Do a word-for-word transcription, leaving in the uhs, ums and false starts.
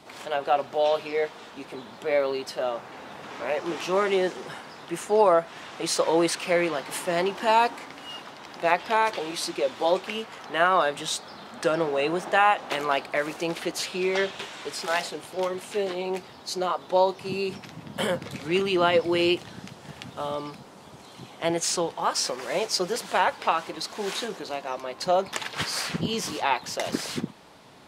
and I've got a ball here, you can barely tell. Right? Majority of, before, I used to always carry like a fanny pack, backpack, and used to get bulky. Now I've just done away with that, and like everything fits here. It's nice and form-fitting. It's not bulky, really lightweight, um, and it's so awesome, right? So this back pocket is cool too because I got my tug. It's easy access.